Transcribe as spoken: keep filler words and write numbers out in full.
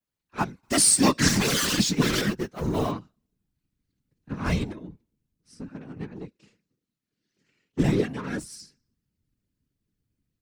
عم تسلك خارج إرادة الله، عينه سهران عليك، لا ينعس